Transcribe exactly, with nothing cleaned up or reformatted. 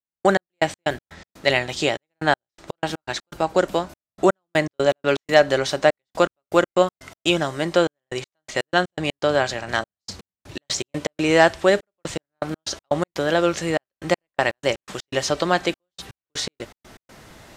una ampliación de la energía de granadas por las bajas cuerpo a cuerpo, un aumento de la velocidad de los ataques cuerpo a cuerpo y un aumento de la distancia de lanzamiento de las granadas. La siguiente habilidad puede proporcionarnos aumento de la velocidad de recarga de fusiles automáticos, fusil